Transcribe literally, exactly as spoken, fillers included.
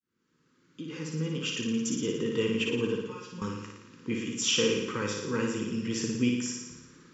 It has managed to mitigate the damage over the past month, with its share price rising in recent weeks.